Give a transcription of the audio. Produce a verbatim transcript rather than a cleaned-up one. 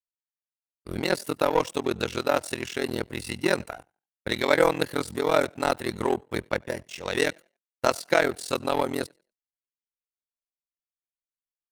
Вместо того, чтобы дожидаться решения президента, приговоренных разбивают на три группы по пять человек, таскают с одного места